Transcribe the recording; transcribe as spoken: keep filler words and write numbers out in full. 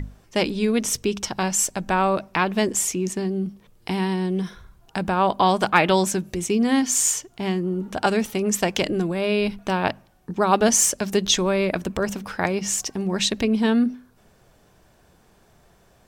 that you would speak to us about Advent season and about all the idols of busyness and the other things that get in the way that rob us of the joy of the birth of Christ and worshiping him.